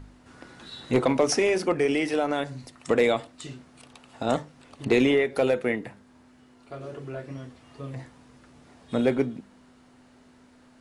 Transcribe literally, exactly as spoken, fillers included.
ये कंपल्सरी है, इसको डेली चलाना पड़ेगा जी। हाँ डेली एक colour print, colour black and white, मतलब